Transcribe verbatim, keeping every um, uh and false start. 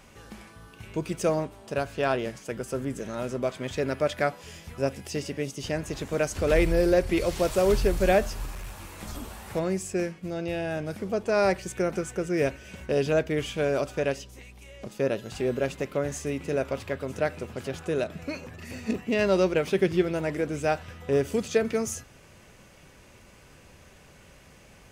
Póki co trafiali, jak z tego co widzę, no ale zobaczmy, jeszcze jedna paczka za te trzydzieści pięć tysięcy, czy po raz kolejny lepiej opłacało się brać końsy? No nie, no chyba tak, wszystko na to wskazuje, że lepiej już otwierać, otwierać, właściwie brać te końsy i tyle, paczka kontraktów, chociaż tyle. Nie, no dobra, przechodzimy na nagrody za Food Champions.